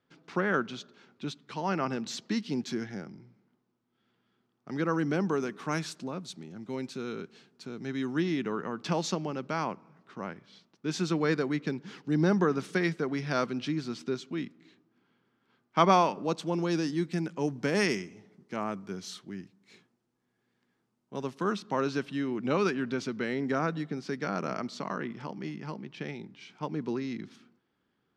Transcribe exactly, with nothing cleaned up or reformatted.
Prayer, just, just calling on him, speaking to him. I'm going to remember that Christ loves me. I'm going to, to maybe read or, or tell someone about Christ. This is a way that we can remember the faith that we have in Jesus this week. How about what's one way that you can obey God this week? Well, the first part is if you know that you're disobeying God, you can say, God, I'm sorry. Help me, help me change. Help me believe.